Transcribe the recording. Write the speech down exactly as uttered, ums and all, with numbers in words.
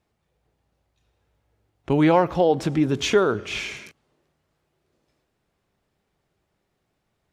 But we are called to be the church.